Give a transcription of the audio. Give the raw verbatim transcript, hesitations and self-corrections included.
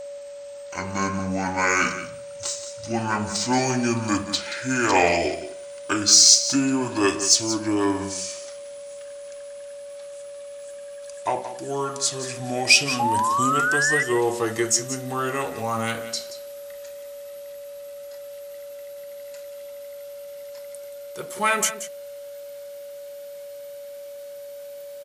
And then when I, when I'm filling in the tail, I stay with that sort of upward sort of motion and I clean up as I go. If I get something where I don't want it. The point I'm trying to